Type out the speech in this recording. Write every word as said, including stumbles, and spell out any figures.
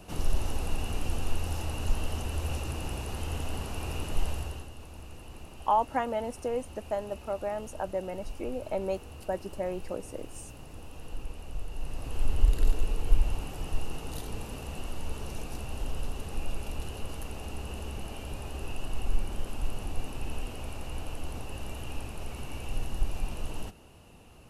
All prime ministers defend the programs of their ministry and make budgetary choices.